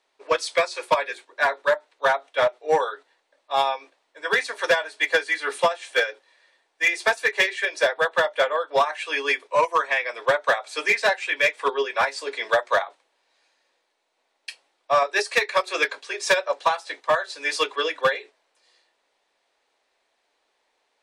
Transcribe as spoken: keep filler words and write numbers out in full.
what's specified is at reprap dot org. Um, and the reason for that is because these are flush fit. The specifications at reprap dot org will actually leave overhang on the reprap, so these actually make for a really nice looking reprap. Uh, this kit comes with a complete set of plastic parts, and these look really great.